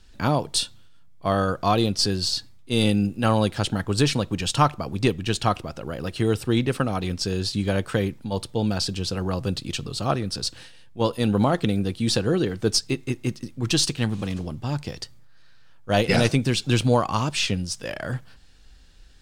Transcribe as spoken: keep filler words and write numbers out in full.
out our audiences in not only customer acquisition, like we just talked about. We did. We just talked about that, right? Like here are three different audiences. You got to create multiple messages that are relevant to each of those audiences. Well, in remarketing, like you said earlier, that's it. It, it we're just sticking everybody into one bucket, right? Yeah. And I think there's there's more options there.